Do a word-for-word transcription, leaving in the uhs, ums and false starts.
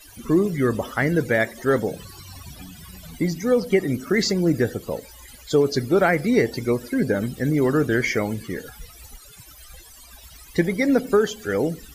Prove your behind-the-back dribble. These drills get increasingly difficult, so it's a good idea to go through them in the order they're shown here. To begin the first drill,